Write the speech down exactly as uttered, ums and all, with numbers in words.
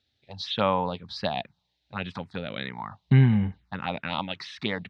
and so like upset, and I just don't feel that way anymore. Mm. And, I, and I'm like scared to